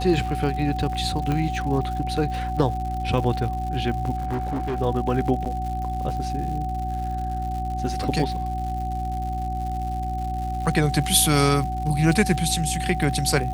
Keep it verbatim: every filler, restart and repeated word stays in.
tu sais, je préfère grignoter un petit sandwich ou un truc comme ça. Non, je suis un menteur. J'aime beaucoup, beaucoup, énormément les bonbons. Ah, ça c'est... Ça c'est trop okay. bon ça. Ok, donc t'es plus... Euh, pour grignoter, t'es plus team sucré que team salé.